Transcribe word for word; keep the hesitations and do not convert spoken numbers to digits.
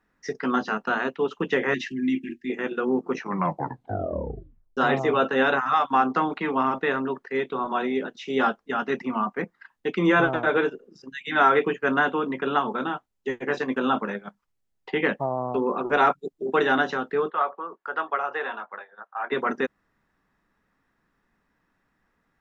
विकसित करना चाहता है तो उसको जगह छोड़नी पड़ती है, लोगों को छोड़ना पड़ता है। जाहिर सी हाँ बात है यार, हाँ मानता हूँ कि वहां पे हम लोग थे तो हमारी अच्छी याद यादें थी वहां पे। लेकिन यार हाँ अगर जिंदगी में आगे कुछ करना है तो निकलना होगा ना, जगह से निकलना पड़ेगा। ठीक है, हाँ तो अगर आप ऊपर जाना चाहते हो तो आपको कदम बढ़ाते रहना पड़ेगा, आगे बढ़ते